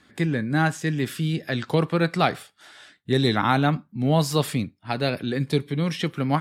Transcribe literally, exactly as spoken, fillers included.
كل الناس يلي في الكوربوريت لايف، يلي العالم موظفين، هذا الانتربرينور شيب